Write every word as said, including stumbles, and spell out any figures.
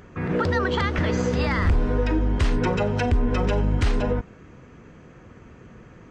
不这么穿可惜啊。